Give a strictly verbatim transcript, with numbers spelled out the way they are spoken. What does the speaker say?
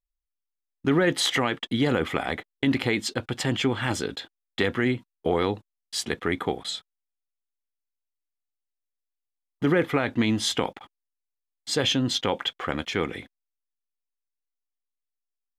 The red striped yellow flag indicates a potential hazard: debris, oil, slippery course. The red flag means stop. Session stopped prematurely.